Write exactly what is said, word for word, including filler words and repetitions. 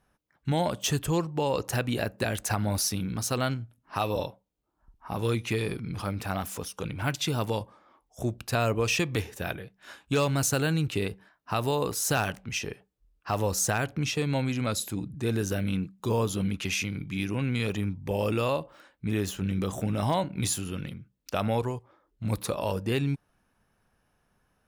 ما چطور با طبیعت در تماسیم؟ مثلا هوا، هوایی که میخوایم تنفس کنیم، هرچی هوا خوبتر باشه بهتره. یا مثلا اینکه هوا سرد میشه، هوا سرد میشه ما میریم از تو دل زمین گازو میکشیم بیرون، میاریم بالا، میرسونیم به خونه ها، میسوزونیم، دما رو متعادل می...